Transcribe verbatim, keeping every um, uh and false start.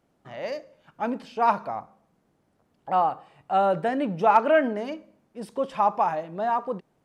है अमित शाह का। दैनिक जागरण ने इसको छापा है। मैं आपको